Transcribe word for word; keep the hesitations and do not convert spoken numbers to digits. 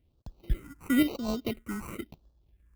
Здесь его подписчик.